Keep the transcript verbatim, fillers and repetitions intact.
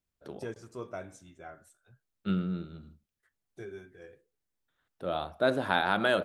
多，就是做单机这样子。嗯嗯嗯，对对对，对啊，但是还还蛮有